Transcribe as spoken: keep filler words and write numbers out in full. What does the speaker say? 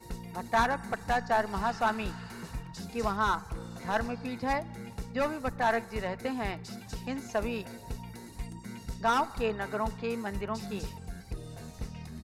भट्टारक भट्टाचार्य महास्वामी जी की वहाँ धर्मपीठ है। जो भी भट्टारक जी रहते हैं इन सभी गांव के नगरों के मंदिरों की